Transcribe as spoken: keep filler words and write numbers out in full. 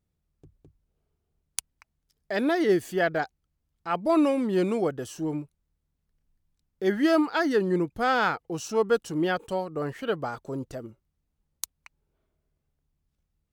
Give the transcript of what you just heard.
Ɛna yɛ fiada, abɔnom mmienu wɔ dasuo mu. Ewiem ayɛ nwunu paa a osuo betumi atɔ dɔnhwere baako ntam.